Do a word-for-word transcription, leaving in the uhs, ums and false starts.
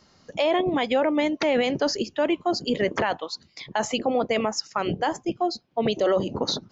Eran mayormente eventos históricos y retratos, así como temas fantásticos o mitológicos.